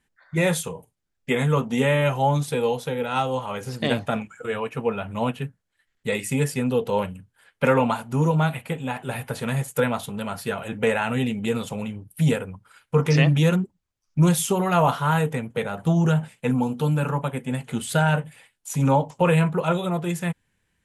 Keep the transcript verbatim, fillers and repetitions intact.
Y eso, tienes los diez once doce grados, a veces se tira Sí. hasta nueve ocho por las noches, y ahí sigue siendo otoño. Pero lo más duro, man, es que la- las estaciones extremas son demasiado. El verano y el invierno son un infierno, porque el ¿Sí? invierno no es solo la bajada de temperatura, el montón de ropa que tienes que usar, sino, por ejemplo, algo que no te dicen.